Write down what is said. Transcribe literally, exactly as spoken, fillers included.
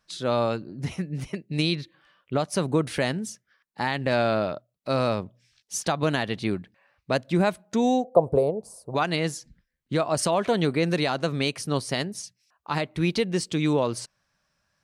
uh, they need lots of good friends and uh, a stubborn attitude. But you have two complaints. One is your assault on Yogendra Yadav makes no sense. I had tweeted this to you also.